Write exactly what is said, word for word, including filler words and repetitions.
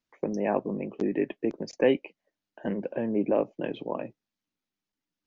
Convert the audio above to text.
from the album included "Big Mistake" and "Only Love Knows Why".